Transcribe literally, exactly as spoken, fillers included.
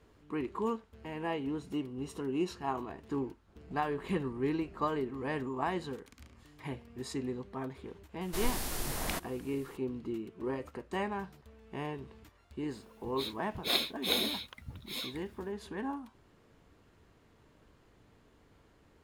Pretty cool. And I use the Mister East helmet too. Now you can really call it Red Visor. Hey, you see little pun here. And yeah, I gave him the red katana and his old weapon. So yeah, this is it for this video.